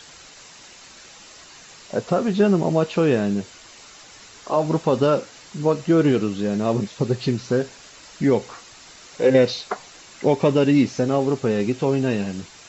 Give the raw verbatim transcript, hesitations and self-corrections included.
E, tabii canım, amaç o yani. Avrupa'da bak görüyoruz yani, Avrupa'da kimse yok. Eğer o kadar iyiysen Avrupa'ya git oyna yani.